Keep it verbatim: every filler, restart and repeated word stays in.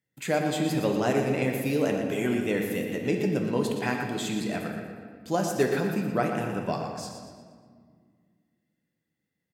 Travel shoes have a lighter-than-air feel and barely-there fit that make them the most packable shoes ever. Plus, they're comfy right out of the box.